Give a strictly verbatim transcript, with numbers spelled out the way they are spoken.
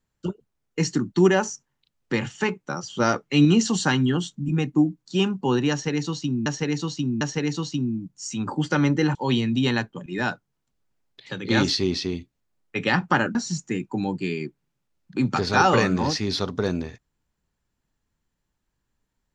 Son estructuras perfectas. O sea, en esos años, dime tú, ¿quién podría hacer eso sin hacer eso sin hacer eso sin, sin justamente las hoy en día en la actualidad? O sea, te Y quedas, sí, sí, te quedas para este, como que te impactado, sorprende, ¿no? sí, sorprende.